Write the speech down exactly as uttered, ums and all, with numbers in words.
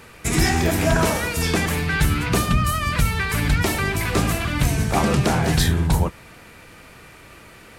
didn't know it. Followed by two quarters.